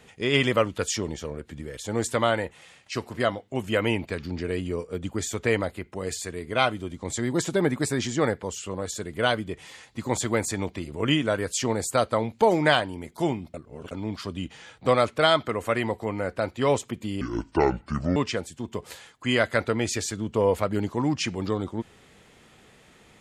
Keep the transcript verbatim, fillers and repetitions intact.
e le valutazioni sono le più diverse. Noi stamane ci occupiamo, ovviamente aggiungerei io, di questo tema che può essere gravido di conseguenze. Di questo tema e di questa decisione possono essere gravide di conseguenze notevoli. La reazione è stata un po' unanime contro l'annuncio di Donald Trump, lo faremo con tanti ospiti e tanti voci. Anzitutto qui accanto a me si è seduto Fabio Nicolucci. Buongiorno Nicolucci.